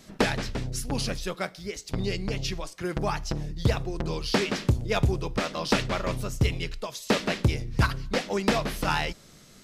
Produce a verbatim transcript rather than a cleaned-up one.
пять. Слушай все как есть, мне нечего скрывать. Я буду жить, я буду продолжать бороться с теми, кто все-таки не уймется.